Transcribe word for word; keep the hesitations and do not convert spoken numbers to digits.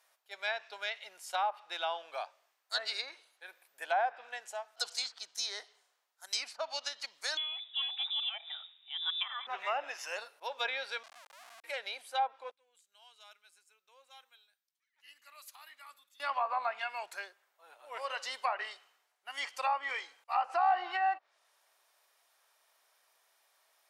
कि मैं तुम्हें इंसाफ दिलाऊंगा। हाँ जी, फिर दिलाया तुमने इंसाफ? तफ्तीश की है हनीफ साहब ओदे च बिल मान सर वो बरियो से कि हनीफ साहब को तो उस नौ हज़ार में से सिर्फ दो हज़ार मिलने। यकीन करो सारी रात उच्चियां आवाज़ां लाइयां मैं उथे ओ रची पहाड़ी नवी इख्तरा भी हुई। पासा ये